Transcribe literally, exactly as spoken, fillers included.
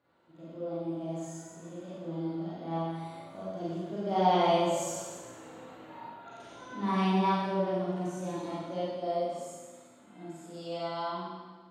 Kita keluarnya guys, jadi kita keluarnya tuh ada foto gitu guys. Nah ini aku udah makan siang aja guys, makan siang.